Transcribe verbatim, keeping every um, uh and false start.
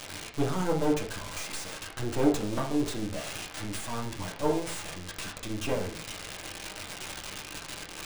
"We hire a motor car," she said, "and go to Lubbington Bay and find my old friend Captain Jeremy."